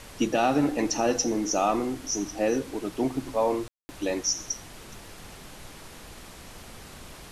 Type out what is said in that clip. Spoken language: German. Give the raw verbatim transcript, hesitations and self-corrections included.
Die darin enthaltenen Samen sind hell- oder dunkelbraun, glänzend.